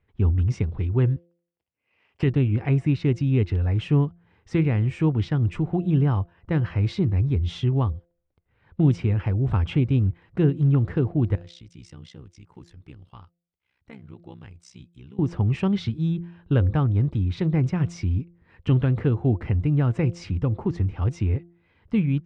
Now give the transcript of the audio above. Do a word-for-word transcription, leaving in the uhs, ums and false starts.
有明显回温。这对于 I C 设计业者来说，虽然说不上出乎意料，但还是难掩失望。目前还无法确定各应用客户的实际销售及库存变化，但如果买气一路从双十一冷到年底圣诞假期，终端客户肯定要再启动库存调节，对于